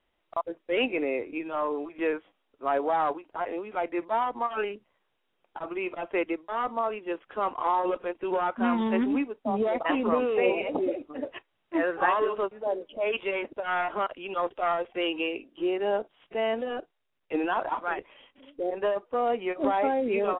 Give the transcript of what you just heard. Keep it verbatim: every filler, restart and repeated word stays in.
I was thinking it, you know, we just, like, wow. We I, and we like, did Bob Marley, I believe I said, did Bob Marley just come all up and through our conversation? Mm-hmm. We were talking yes, about something. And all of a sudden, K J started, you know, started singing, get up, stand up. And then I, I right. stand up for your rights, you know.